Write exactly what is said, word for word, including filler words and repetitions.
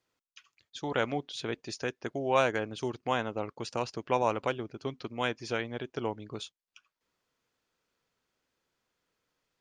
Suure muutuse võttis ta ette kuu aega enne suurt moenädalat, kus ta astub lavale paljude tuntud moedisainerite loomingus.